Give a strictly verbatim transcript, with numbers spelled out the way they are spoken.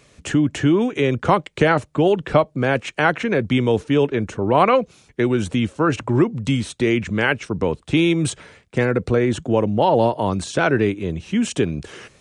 two two in CONCACAF Gold Cup match action at B M O Field in Toronto. It was the first Group D stage match for both teams. Canada plays Guatemala on Saturday in Houston.